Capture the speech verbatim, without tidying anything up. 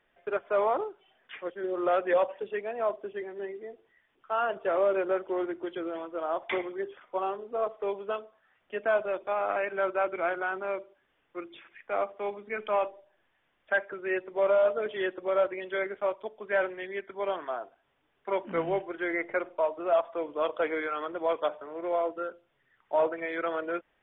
bitta savol. O'sha yo'llarda yopib tashagan, yopib tashagandan keyin qancha avariyalar ko'rdik ko'chada, masalan, avtobusga chiqib qolamiz, avtobus ham ketadi, qayerlardadir aylanib, bir chiqdikda avtobusga soat sakkizda yetib boradi, o'sha yetib boradigan joyga soat to'qqiz yarimda ham yetib bora olmadi. Probka bo'lib bir joyga kirib qoldi-da, avtobus orqaga yuraman deb orqasidan urib oldi. Oldinga yuraman deb